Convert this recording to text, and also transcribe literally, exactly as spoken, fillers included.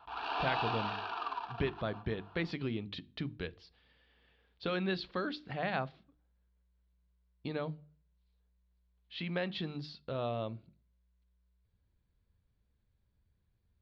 tackle them bit by bit, basically in t- two bits. So in this first half, you know, she mentions um,